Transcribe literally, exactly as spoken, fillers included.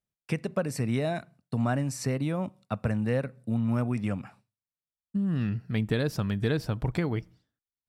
¿Qué te parecería tomar en serio aprender un nuevo idioma? Mm, me interesa, me interesa. ¿Por qué, güey?